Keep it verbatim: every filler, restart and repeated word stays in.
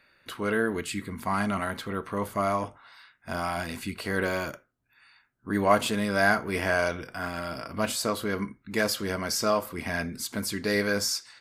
Twitter, which you can find on our Twitter profile. Uh, if you care to rewatch any of that, we had uh, a bunch of stuff. We have guests. We had myself. We had Spencer Davis.